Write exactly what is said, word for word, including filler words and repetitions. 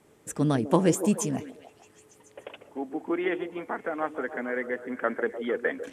Cu noi, povestiți-ne! Cu bucurie și din partea noastră că ne regăsim ca între prieteni.